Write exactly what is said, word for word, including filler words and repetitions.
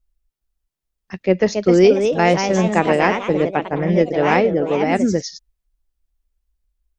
Aquest estudi va ésser encarregat pel Departament de Treball del Govern de